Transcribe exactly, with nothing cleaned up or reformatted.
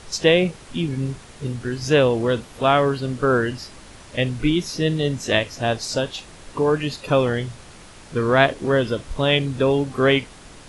stay even in Brazil, where the flowers and birds and beasts and insects have such gorgeous coloring. The rat wears a plain dull gray